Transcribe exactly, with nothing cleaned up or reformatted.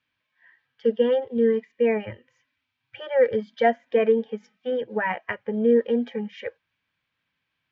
to gain new experience. Peter is just getting his feet wet at the new internship.